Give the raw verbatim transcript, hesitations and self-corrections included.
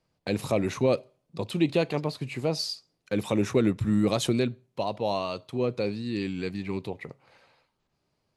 Elle fera le choix, dans tous les cas, qu'importe ce que tu fasses, elle fera le choix le plus rationnel par rapport à toi, ta vie et la vie des gens autour, tu vois.